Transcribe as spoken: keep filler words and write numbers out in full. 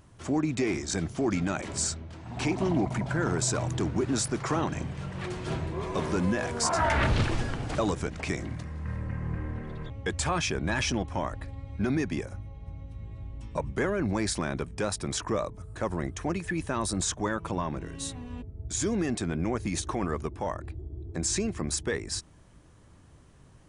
forty days and forty nights, Caitlin will prepare herself to witness the crowning of the next Elephant King. Etosha National Park, Namibia. A barren wasteland of dust and scrub covering twenty-three thousand square kilometers. Zoom into the northeast corner of the park, and seen from space,